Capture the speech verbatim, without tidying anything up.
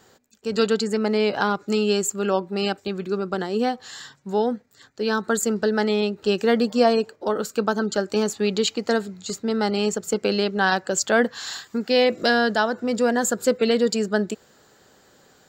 कि जो जो चीज़ें मैंने अपनी ये इस व्लॉग में अपनी वीडियो में बनाई है वो। तो यहाँ पर सिंपल मैंने केक रेडी किया एक, और उसके बाद हम चलते हैं स्वीट डिश की तरफ, जिसमें मैंने सबसे पहले बनाया कस्टर्ड। क्योंकि दावत में जो है ना सबसे पहले जो चीज़ बनती